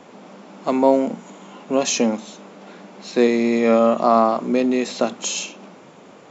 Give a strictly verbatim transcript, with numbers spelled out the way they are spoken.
Among Russians there are many such.